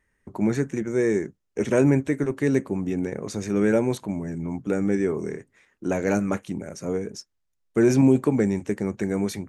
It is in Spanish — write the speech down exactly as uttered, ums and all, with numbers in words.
Como ese trip de, realmente creo que le conviene, o sea, si lo viéramos como en un plan medio de la gran máquina, ¿sabes? Pero es muy conveniente que no tengamos